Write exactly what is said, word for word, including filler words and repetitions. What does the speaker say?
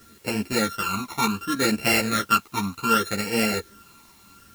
เป็นเพียงสามคนที่เดินทางมากับกลุ่มทัวร์ของแอร์